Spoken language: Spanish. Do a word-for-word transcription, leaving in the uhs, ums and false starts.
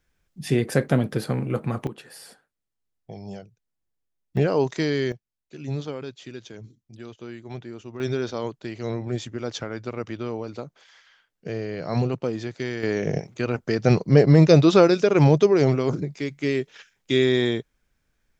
Sí, exactamente, son los mapuches. Genial. Mira vos, qué, qué lindo saber de Chile, che. Yo estoy, como te digo, súper interesado. Te dije en un principio de la charla y te repito de vuelta. Eh, amo los países que, que respetan. Me, me encantó saber el terremoto, por ejemplo, que, que, que